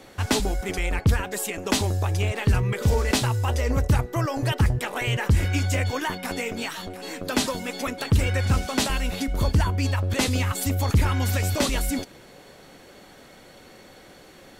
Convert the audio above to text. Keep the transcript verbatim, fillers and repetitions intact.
Como primera clave, siendo compañera en la mejor etapa de nuestra prolongada carrera. Y llegó la academia, dándome cuenta que de tanto andar en hip hop la vida premia. Si forjamos la historia sin